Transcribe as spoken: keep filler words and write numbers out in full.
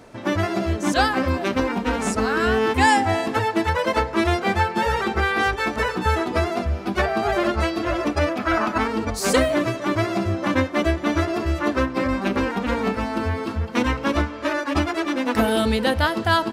Comida tata